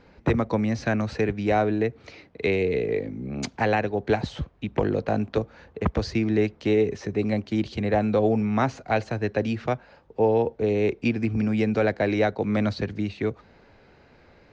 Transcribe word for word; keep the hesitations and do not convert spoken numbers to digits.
El tema comienza a no ser viable eh, a largo plazo y por lo tanto es posible que se tengan que ir generando aún más alzas de tarifa o eh, ir disminuyendo la calidad con menos servicio.